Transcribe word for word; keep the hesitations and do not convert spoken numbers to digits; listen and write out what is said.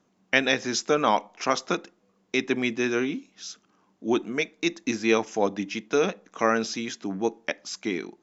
and as it turns out, trusted intermediaries would make it easier for digital currencies to work at scale